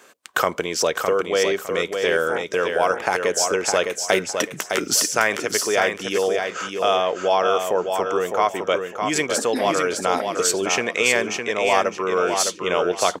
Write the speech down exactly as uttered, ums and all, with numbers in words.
companies like Third companies Wave like make, Wave their, make their their water packets. Water There's packets. like, There's like I, scientifically, scientifically ideal uh, water for, uh, for brewing for, coffee, for but brewing using coffee, distilled but water using is not the solution. And, solution. and a lot of brewers, you know, we'll talk